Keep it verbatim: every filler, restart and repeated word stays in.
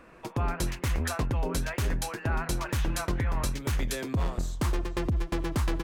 Y me encantó, la hice volar, parece un avión. Y me pide más.